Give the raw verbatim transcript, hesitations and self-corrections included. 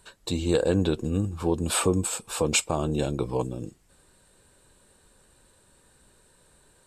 die hier endeten, wurden fünf von Spaniern gewonnen.